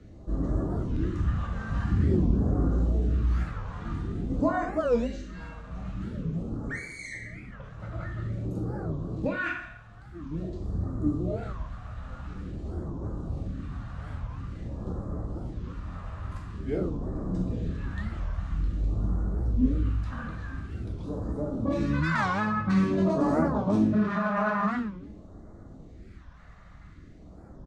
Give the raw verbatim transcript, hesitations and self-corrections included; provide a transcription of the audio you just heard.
Quiet, please. Quiet. Yeah.